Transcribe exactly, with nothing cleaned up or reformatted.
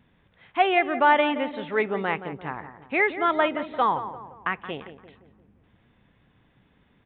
Hey everybody, this is Reba McEntire. Here's my latest song, I Can't.